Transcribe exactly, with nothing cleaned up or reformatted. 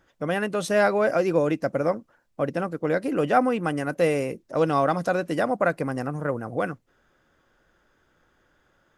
Yo mañana entonces hago, ah, digo, ahorita, perdón, ahorita no que cuelgue aquí, lo llamo y mañana te, ah, bueno, ahora más tarde te llamo para que mañana nos reunamos. Bueno,